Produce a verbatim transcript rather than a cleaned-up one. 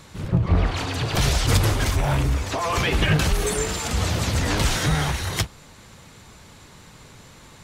Follow me.